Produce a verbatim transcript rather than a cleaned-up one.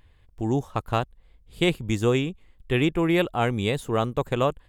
পুৰুষ শাখাত শেষ বিজয়ী টেৰিটৰিয়েল আৰ্মীয়ে চূড়ান্ত খেলত